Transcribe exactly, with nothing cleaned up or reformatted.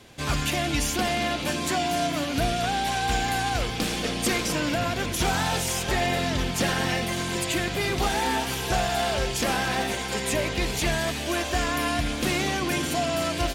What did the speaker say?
How can you slam the door of love? It takes a lot of trust and time. It could be worth a try to take a jump without